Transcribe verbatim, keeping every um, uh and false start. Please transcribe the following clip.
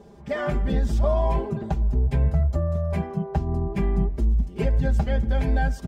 can't be sold. If you spit them, that's